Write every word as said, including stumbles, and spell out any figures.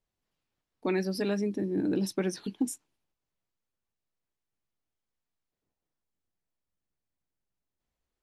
Con eso sé las intenciones de las personas.